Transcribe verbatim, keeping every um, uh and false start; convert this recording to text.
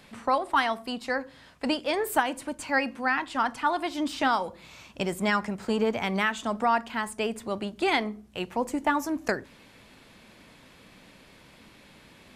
profile feature for the Insights with Terry Bradshaw television show. It is now completed and national broadcast dates will begin April two thousand thirteen.